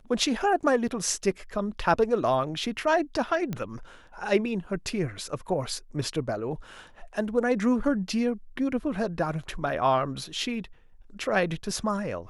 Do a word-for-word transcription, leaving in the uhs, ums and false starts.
When she heard my little stick come tapping along, she tried to hide them. I mean her tears, of course, Mister Bellew. And when I drew her dear, beautiful head down into my arms, she'd tried to smile.